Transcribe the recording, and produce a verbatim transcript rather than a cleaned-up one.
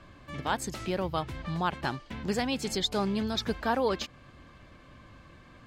двадцать первого марта. Вы заметите, что он немножко короче